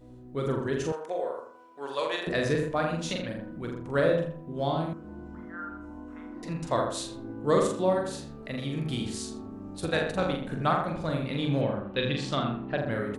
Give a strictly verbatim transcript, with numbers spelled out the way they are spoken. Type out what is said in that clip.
whether rich or poor, were loaded as if by enchantment with bread, wine, and tarts, roast larks, and even geese, so that Tubby could not complain any more that his son had married